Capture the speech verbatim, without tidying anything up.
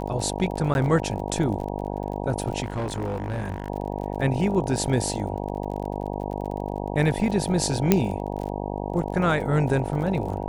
I'll speak to my merchant, too. That's what she calls her old man. And he will dismiss you. And if he dismisses me, what can I earn then from anyone?